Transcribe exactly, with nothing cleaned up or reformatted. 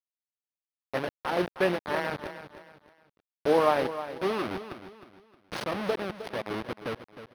And I've been asked, or I've heard somebody say that